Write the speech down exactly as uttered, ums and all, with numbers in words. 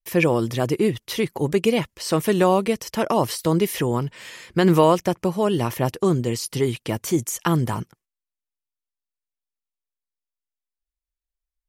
föråldrade uttryck och begrepp som förlaget tar avstånd ifrån men valt att behålla för att understryka tidsandan.